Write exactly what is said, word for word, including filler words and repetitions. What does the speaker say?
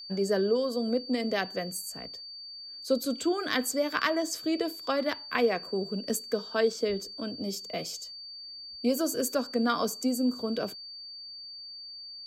an dieser Losung mitten in der Adventszeit. So zu tun, als wäre alles Friede, Freude, Eierkuchen, ist geheuchelt und nicht echt. Jesus ist doch genau aus diesem Grund auf